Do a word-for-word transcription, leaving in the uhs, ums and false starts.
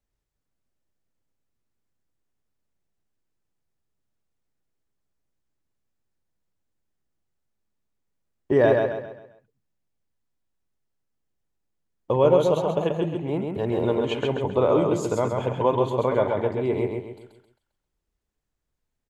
يعني هو انا بصراحه بحب الاثنين، يعني انا ماليش حاجه مفضله قوي، بس انا بحب برضه اتفرج على الحاجات اللي هي ايه،